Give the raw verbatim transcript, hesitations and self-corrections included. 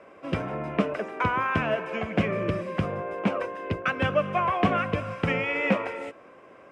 as I do you. I never thought I could feel